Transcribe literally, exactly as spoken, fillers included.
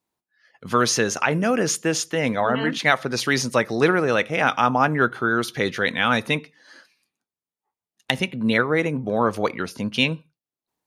versus I noticed this thing, or mm-hmm. I'm reaching out for this reason. It's like literally like, hey, I'm on your careers page right now. I think, I think narrating more of what you're thinking